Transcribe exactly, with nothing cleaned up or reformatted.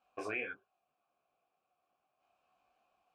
فظيع.